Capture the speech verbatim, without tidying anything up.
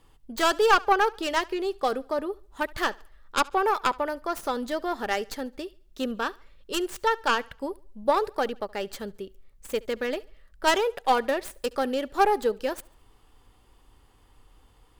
ଯଦି ଆପଣ କିଣାକିଣି କରୁ କରୁ ହଠାତ୍ ଆପଣ ଆପଣଙ୍କ ସଂଯୋଗ ହରାଇଛନ୍ତି କିମ୍ବା ଇନ୍‌ଷ୍ଟାକାର୍ଟକୁ ବନ୍ଦ କରିପକାଇଛନ୍ତି, ସେତେବେଳେ କରେଣ୍ଟ ଅର୍ଡର୍ସ ଏକ ନିର୍ଭରଯୋଗ୍ୟ